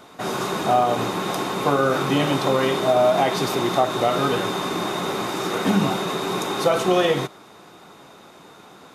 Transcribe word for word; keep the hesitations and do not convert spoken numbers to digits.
um, for the inventory uh, access that we talked about earlier. So that's really a